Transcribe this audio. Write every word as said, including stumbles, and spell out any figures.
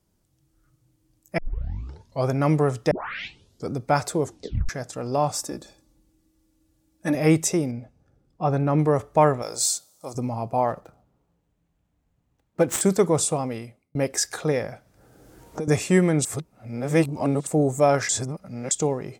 or the number of days that the Battle of Kurukshetra lasted, and eighteen are the number of Parvas of the Mahabharata. But Suta Goswami makes clear that the humans on the full version of the story